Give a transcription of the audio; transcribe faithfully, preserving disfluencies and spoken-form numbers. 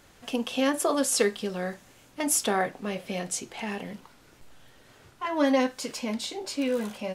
I can cancel the circular and start my fancy pattern. I went up to tension two and canceled